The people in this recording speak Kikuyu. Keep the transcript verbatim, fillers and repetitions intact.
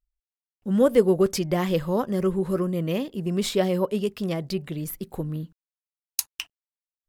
Ũmũthĩ gũgũtinda heho na rũhuho rũnene, ithimi cia heho igĩkinya degrees ikũmi.